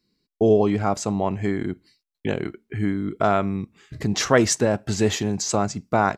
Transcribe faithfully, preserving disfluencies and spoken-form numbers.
or you have someone who, you know, who um, can trace their position in society back